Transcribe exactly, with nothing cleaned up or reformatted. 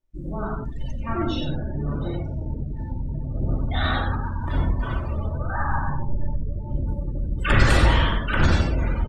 One, capture the object.